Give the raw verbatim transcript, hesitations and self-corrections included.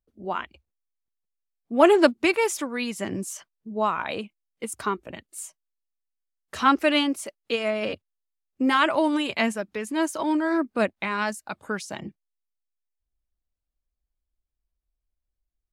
why. One of the biggest reasons why is confidence. Confidence is not only as a business owner, but as a person.